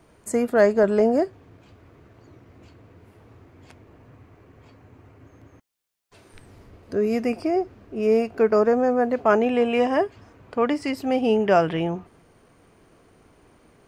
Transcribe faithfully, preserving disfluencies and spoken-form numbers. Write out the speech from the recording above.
से ही फ्राई कर लेंगे। तो ये देखिए, ये कटोरे में मैंने पानी ले लिया है, थोड़ी सी इसमें हींग डाल रही हूँ।